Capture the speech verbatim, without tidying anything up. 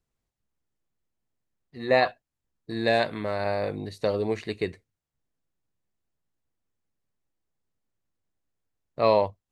لا، لا ما بنستخدموش لكده. اه.